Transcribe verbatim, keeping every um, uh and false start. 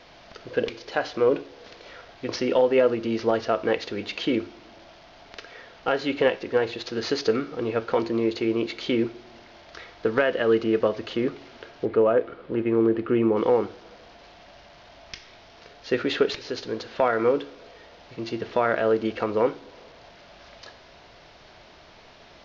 If we put it into test mode, you can see all the L E Ds light up next to each queue. As you connect Ignitors to the system and you have continuity in each queue, the red L E D above the queue will go out, leaving only the green one on. So if we switch the system into fire mode, you can see the fire L E D comes on.